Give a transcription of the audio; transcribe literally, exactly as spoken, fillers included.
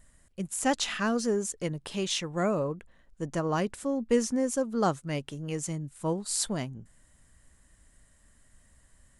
In such houses in Acacia Road, the delightful business of lovemaking is in full swing.